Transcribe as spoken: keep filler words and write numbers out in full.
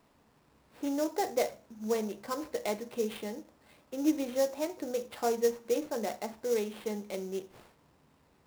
He noted that when it comes to education, individuals tend to make choices based on their aspirations and needs.